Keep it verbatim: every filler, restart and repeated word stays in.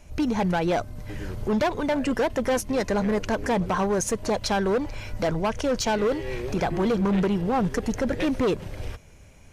pilihan raya. Undang-undang juga tegasnya telah menetapkan bahawa setiap calon dan wakil calon tidak boleh memberi wang ketika berkempen.